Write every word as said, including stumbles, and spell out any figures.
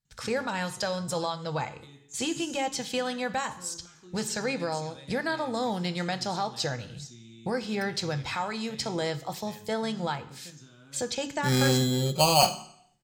Clear milestones along the way so you can get to feeling your best. With Cerebral, you're not alone in your mental health journey. We're here to empower you to live a fulfilling life. So take that first...